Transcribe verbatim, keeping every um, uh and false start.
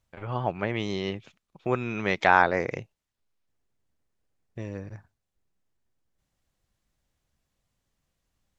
เพราะผมไม่มีหุ้นอเมริกาเลยเออ